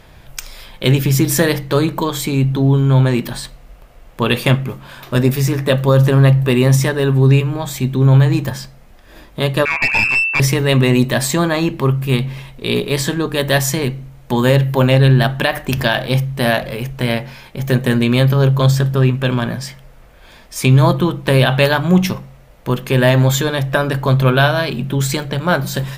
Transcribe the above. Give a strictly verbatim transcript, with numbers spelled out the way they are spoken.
Es difícil ser estoico si tú no meditas, por ejemplo. O es difícil poder tener una experiencia del budismo si tú no meditas. Hay que haber una especie de meditación ahí, porque eh, eso es lo que te hace poder poner en la práctica este, este, este entendimiento del concepto de impermanencia. Si no, tú te apegas mucho, porque las emociones están descontroladas y tú sientes mal. Entonces,